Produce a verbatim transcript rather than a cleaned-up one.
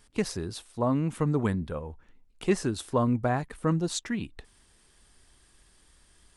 kisses flung from the window, kisses flung back from the street.